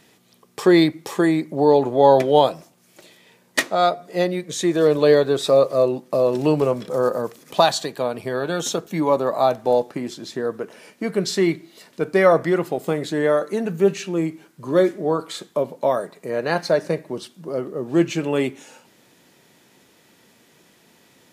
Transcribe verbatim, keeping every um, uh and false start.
pre-pre-World War One. Uh, and you can see there in layer there's a, a, a aluminum or, or plastic on here. There's a few other oddball pieces here, but you can see that they are beautiful things. They are individually great works of art, and that's, I think, was originally